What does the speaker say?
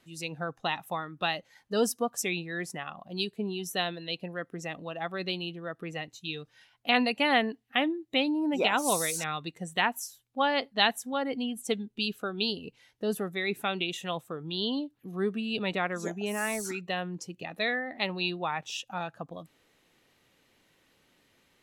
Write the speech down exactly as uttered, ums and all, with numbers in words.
using her platform, but those books are yours now and you can use them and they can represent whatever they need to represent to you. And again, I'm banging the yes. gavel right now because that's what that's what it needs to be for me. Those were very foundational for me. Ruby, my daughter yes. Ruby and I read them together and we watch a couple of